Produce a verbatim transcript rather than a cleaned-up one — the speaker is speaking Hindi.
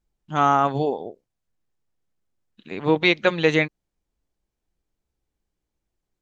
हाँ वो वो भी एकदम लेजेंड।